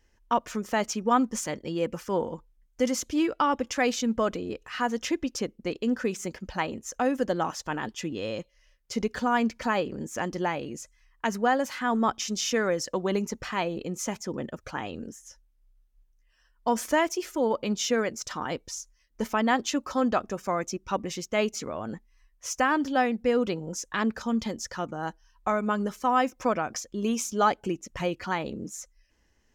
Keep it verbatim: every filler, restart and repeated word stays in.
up from thirty-one percent the year before. The dispute arbitration body has attributed the increase in complaints over the last financial year to declined claims and delays, as well as how much insurers are willing to pay in settlement of claims. Of thirty-four insurance types the Financial Conduct Authority publishes data on, standalone buildings and contents cover are among the five products least likely to pay claims,